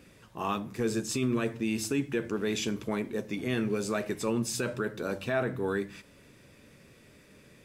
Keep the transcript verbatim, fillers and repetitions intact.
because uh, it seemed like the sleep deprivation point at the end was like its own separate uh, category.